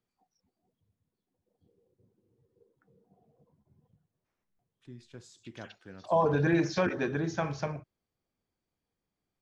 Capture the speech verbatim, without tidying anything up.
Please just speak up. Oh, there is, sorry, there is some some